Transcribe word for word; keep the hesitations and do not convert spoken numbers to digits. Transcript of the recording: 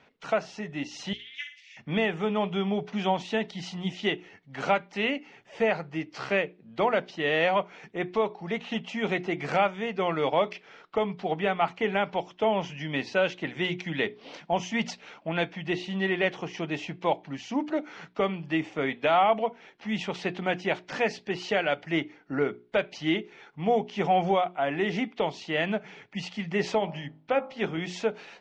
tracer des signes, mais venant de mots plus anciens qui signifiaient gratter, faire des traits dans la pierre, époque où l'écriture était gravée dans le roc, comme pour bien marquer l'importance du message qu'elle véhiculait. Ensuite, on a pu dessiner les lettres sur des supports plus souples, comme des feuilles d'arbre, puis sur cette matière très spéciale appelée le papier, mot qui renvoie à l'Égypte ancienne, puisqu'il descend du papyrus,